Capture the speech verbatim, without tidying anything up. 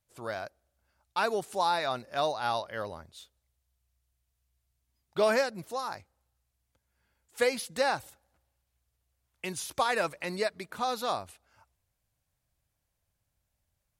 threat, I will fly on El Al Airlines. Go ahead and fly. Face death in spite of and yet because of